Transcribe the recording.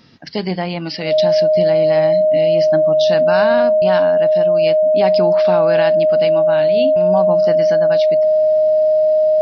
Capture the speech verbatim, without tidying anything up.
Wtedy dajemy sobie czasu tyle, ile jest nam potrzeba. Ja referuję, jakie uchwały radni podejmowali. Mogą wtedy zadawać pytania.